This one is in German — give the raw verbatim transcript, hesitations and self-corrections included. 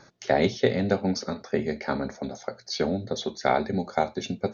Gleiche Änderungsanträge kamen von der Fraktion der Sozialdemokratischen Partei.